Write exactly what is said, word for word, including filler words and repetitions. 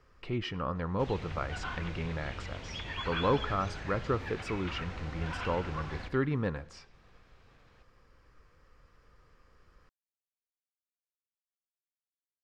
on their mobile device and gain access. The low-cost retrofit solution can be installed in under thirty minutes.